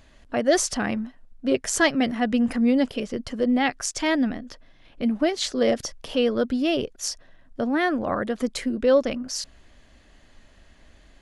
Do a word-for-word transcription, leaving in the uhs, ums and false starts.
By this time, the excitement had been communicated to the next tenement, in which lived Caleb Yates, the landlord of the two buildings.